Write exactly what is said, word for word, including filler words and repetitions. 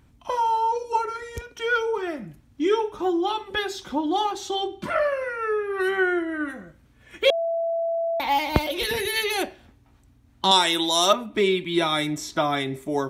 Oh, what are you doing? You Columbus Colossal Brrr. I love Baby Einstein for